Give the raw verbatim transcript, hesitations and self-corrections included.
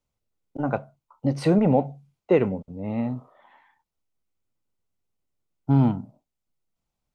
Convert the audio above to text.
なんか、ね、強み持ってるもんね。うん。